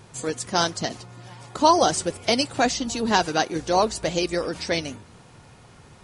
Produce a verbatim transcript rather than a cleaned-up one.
for its content. Call us with any questions you have about your dog's behavior or training.